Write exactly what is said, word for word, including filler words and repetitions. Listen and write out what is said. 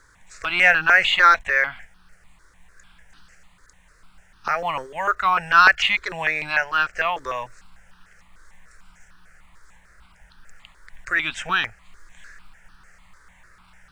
But he had a nice shot there. I want to work on not chicken winging that left elbow. Pretty good swing.